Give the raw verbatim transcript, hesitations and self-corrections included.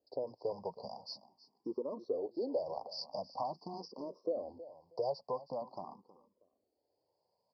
ten film bookcast. You can also email us at podcast at film dash book dot com.